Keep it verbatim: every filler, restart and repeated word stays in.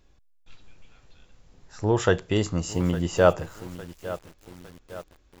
слушать песни семидесятых